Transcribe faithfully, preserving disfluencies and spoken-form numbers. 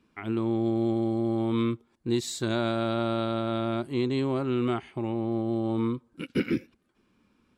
معلوم للسائل والمحروم